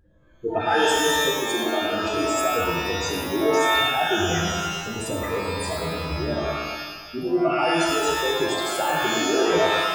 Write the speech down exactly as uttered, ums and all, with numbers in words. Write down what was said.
with the highest risk focusing on Interstate seven from Saint Louis to Aberdeen in the central urban suburb of Indiana. Even with the highest risk focused south of the area,